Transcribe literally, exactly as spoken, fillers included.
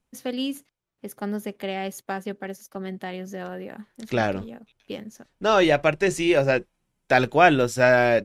feliz, es cuando se crea espacio para esos comentarios de odio. Es claro. Lo que yo pienso. No, y aparte sí, o sea, tal cual, o sea,